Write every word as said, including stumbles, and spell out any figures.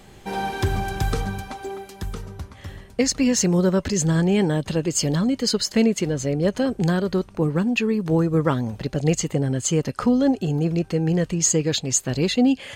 Ес Би Ес им одава признание на традиционалните собственици на земјата, народот Wurundjeri Woi Wurrung, припадниците на нацијата Кулен и нивните минати и сегашни старешини,